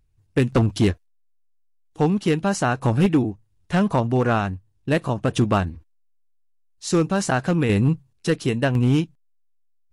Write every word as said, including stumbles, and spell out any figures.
เป็นตรงเกียบผมเขียนภาษาของให้ดูทั้งของโบราณและของปัจจุบันส่วนภาษาเขมรจะเขียนดังนี้